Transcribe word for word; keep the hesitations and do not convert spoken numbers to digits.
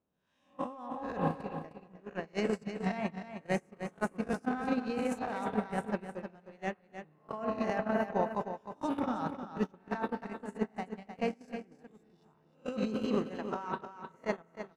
Vero, questi personaggi ieri saranno in piazza Via Salvador, poi verranno da poco, comprato, preso per la settenne, che è il libro della parte,